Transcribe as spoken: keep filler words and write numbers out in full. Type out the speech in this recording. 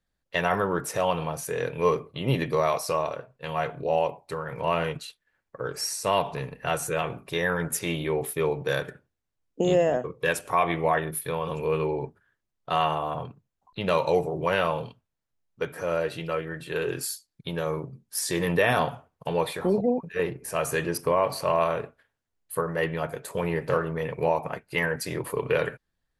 And I remember telling him, I said, look, you need to go outside and like walk during lunch or something. I said, I guarantee you'll feel better. You Yeah. know, that's probably why you're feeling a little, um, you know, overwhelmed because, you know, you're just, you know, sitting down almost your whole Hmm. day. So I said, just go outside for maybe like a twenty or thirty minute walk. And I guarantee you'll feel better.